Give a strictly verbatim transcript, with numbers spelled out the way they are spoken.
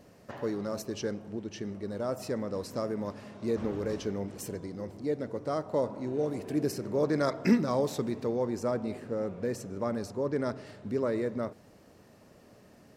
koji u nasljeđe budućim generacijama da ostavimo jednu uređenu sredinu. Jednako tako i u ovih trideset godina, a osobito u ovih zadnjih deset do dvanaest godina, bila je jedna